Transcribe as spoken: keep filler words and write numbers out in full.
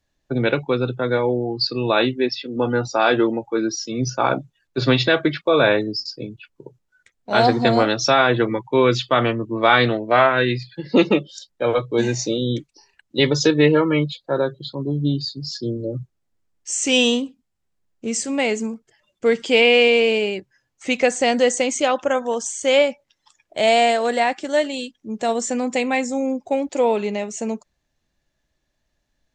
A primeira coisa era pegar o celular e ver se tinha alguma mensagem, alguma coisa assim, sabe? Principalmente na época de colégio, assim, tipo, acha que tem alguma Aham. mensagem, alguma coisa, tipo, ah, meu amigo vai, não vai, aquela coisa assim. E aí você vê realmente, cara, a questão do vício, sim, né? Sim, isso mesmo. Porque fica sendo essencial para você é olhar aquilo ali. Então você não tem mais um controle, né? Você não